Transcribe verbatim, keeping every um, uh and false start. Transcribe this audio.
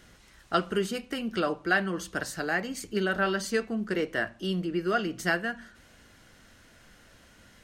El projecte inclou plànols parcel·laris i la relació concreta i individualitzada